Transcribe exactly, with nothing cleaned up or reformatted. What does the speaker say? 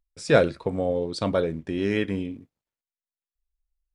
especial, como San Valentín y...